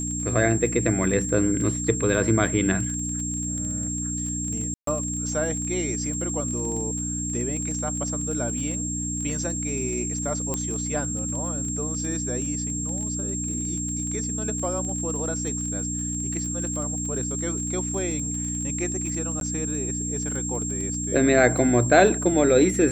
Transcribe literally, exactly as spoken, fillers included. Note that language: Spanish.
pues obviamente que te molestan, no sé si te podrás imaginar. Mm, ni, no, ¿sabes qué? Siempre cuando te ven que estás pasándola bien, piensan que estás ocioseando, ¿no? Entonces de ahí dicen, no, ¿sabes qué? ¿Y, y qué si no les pagamos por horas extras? ¿Y qué si no les pagamos por esto? ¿Qué, qué fue? ¿En, en qué te quisieron hacer ese, ese recorte? Este? Pues mira, como tal, como lo dices,